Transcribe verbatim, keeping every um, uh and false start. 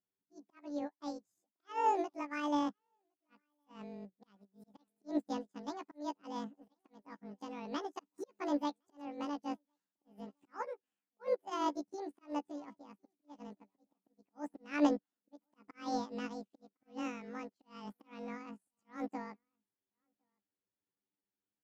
die W H L mittlerweile hat, ähm, ja, die, die sechs Teams, die haben sich schon länger formiert, alle sechs haben jetzt auch einen General Manager. Vier von den sechs General Managers sind Frauen. Und äh, die Teams haben natürlich auch die ersten Spielerinnen verpflichtet. Das sind die großen Namen mit dabei. Marie-Philippe Poulin, Montreal, Sarah Norris, Toronto,